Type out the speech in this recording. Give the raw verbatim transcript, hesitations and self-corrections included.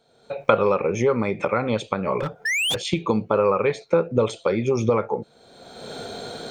per a la regió mediterrània espanyola, així com per a la resta dels països de la conca.